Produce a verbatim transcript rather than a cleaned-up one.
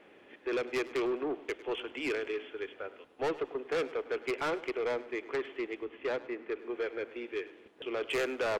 dell'ambiente ONU, e posso dire di essere stato molto contento perché anche durante questi negoziati intergovernativi sull'agenda